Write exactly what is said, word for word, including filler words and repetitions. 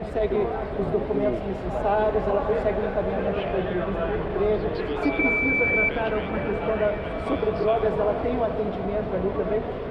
Consegue os documentos necessários, ela consegue o encaminhamento para a entrevista de emprego. Se precisa tratar alguma questão da, sobre drogas, ela tem um atendimento ali também.